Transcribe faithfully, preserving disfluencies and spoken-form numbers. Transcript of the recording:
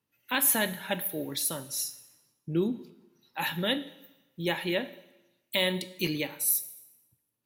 Asad had four sons: Nuh, Ahmad, Yahya, and Ilyas.